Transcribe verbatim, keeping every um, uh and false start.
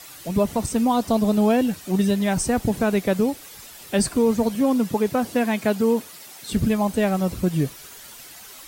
On doit forcément attendre Noël ou les anniversaires pour faire des cadeaux? Est-ce qu'aujourd'hui on ne pourrait pas faire un cadeau supplémentaire à notre Dieu?